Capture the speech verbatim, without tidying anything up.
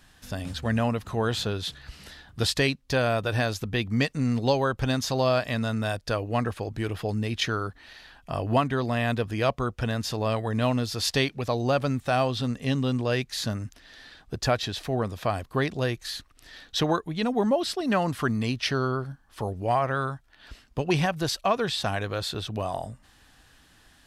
things. We're known, of course, as the state uh, that has the big Mitten Lower Peninsula and then that uh, wonderful, beautiful nature uh, wonderland of the Upper Peninsula. We're known as the state with eleven thousand inland lakes, and the touches four of the five Great Lakes. So we're, you know, we're mostly known for nature, for water, but we have this other side of us as well.